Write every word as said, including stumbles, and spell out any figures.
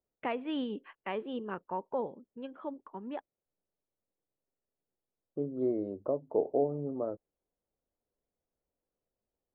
Cái gì, cái gì mà có cổ nhưng không có miệng? Cái gì có cổ nhưng mà